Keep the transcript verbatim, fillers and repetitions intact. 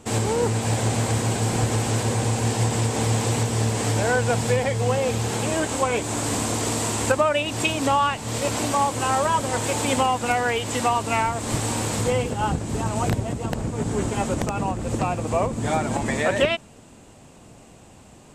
There's a big wing, huge wing. It's about eighteen knots, fifteen miles an hour, around there, fifteen miles an hour, eighteen miles an hour. Big, uh, Dan, I want you to head down this way so we can have the sun on this side of the boat. Got it, want me to hit it? Okay.